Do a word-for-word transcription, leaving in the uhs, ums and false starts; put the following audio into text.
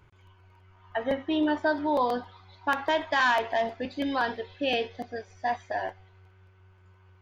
After three months of rule, Procter died and Richemont appeared as his successor.